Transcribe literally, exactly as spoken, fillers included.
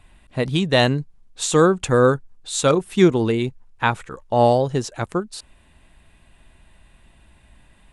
Had he then served her so futilely after all his efforts?